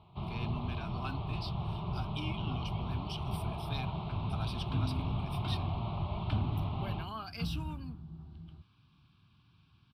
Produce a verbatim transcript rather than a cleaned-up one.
que he enumerado antes y los podemos ofrecer a las escuelas que lo precisen. Bueno, es un